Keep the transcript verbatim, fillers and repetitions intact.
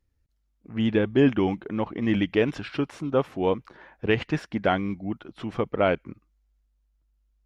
Weder Bildung noch Intelligenz schützen davor, rechtes Gedankengut zu verbreiten.